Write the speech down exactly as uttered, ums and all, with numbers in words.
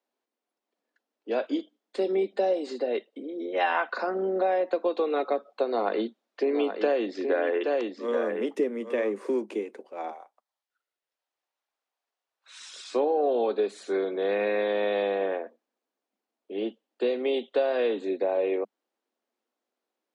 いや、行ってみたい時代。いやー、考えたことなかったな。行ってみたい時代。見てみたい時代。うん、見てみたい風景とか。そうですね。行ってみたい時代は、